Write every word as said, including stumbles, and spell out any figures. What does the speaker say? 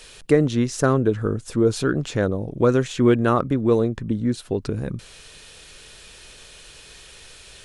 Genji sounded her through a certain channel whether she would not be willing to be useful to him.